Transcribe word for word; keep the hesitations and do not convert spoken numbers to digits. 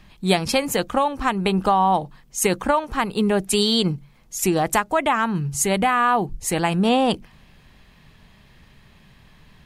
อย่างเช่นเสือโคร่งพันธุ์เบงกอลเสือโคร่งพันธุ์อินโดจีนเสือจากัวดำเสือดาวเสือลายเมฆ